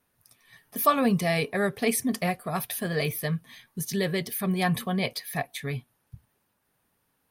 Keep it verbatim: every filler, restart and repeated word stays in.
The following day, a replacement aircraft for the Latham was delivered from the Antoinette factory.